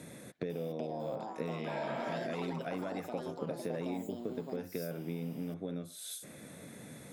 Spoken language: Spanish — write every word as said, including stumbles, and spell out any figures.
pero eh, hay, hay varias cosas por hacer ahí. En Cusco te puedes quedar bien unos buenos